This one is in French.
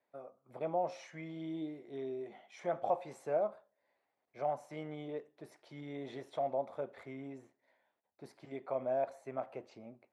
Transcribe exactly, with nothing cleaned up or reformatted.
Euh, vraiment, je suis, euh, je suis un professeur. J'enseigne tout ce qui est gestion d'entreprise, tout ce qui est commerce et marketing.